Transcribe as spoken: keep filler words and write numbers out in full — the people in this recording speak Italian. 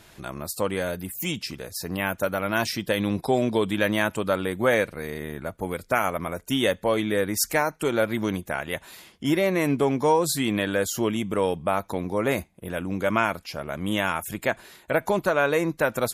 Una storia difficile, segnata dalla nascita in un Congo dilaniato dalle guerre, la povertà, la malattia e poi il riscatto e l'arrivo in Italia. Irene Ndongozi, nel suo libro Bas Congolais e la lunga marcia, la mia Africa, racconta la lenta trasformazione